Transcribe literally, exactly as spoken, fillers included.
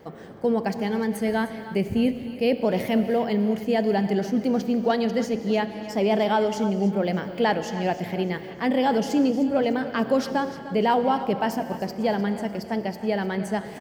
Como castellano-manchega, decir que, por ejemplo, en Murcia durante los últimos cinco años de sequía se había regado sin ningún problema. Claro, señora Tejerina, han regado sin ningún problema a costa del agua que pasa por Castilla-La Mancha, que está en Castilla-La Mancha.